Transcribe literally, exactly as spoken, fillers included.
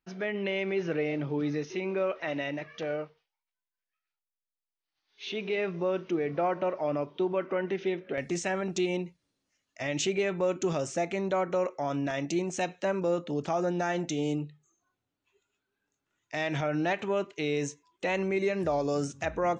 Husband name is Rain, who is a singer and an actor. She gave birth to a daughter on October twenty-fifth, twenty seventeen, and she gave birth to her second daughter on nineteenth September two thousand nineteen. And her net worth is ten million dollars approximately.